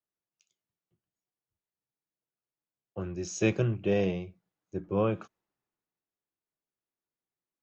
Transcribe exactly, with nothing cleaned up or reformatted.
On the second day, the boy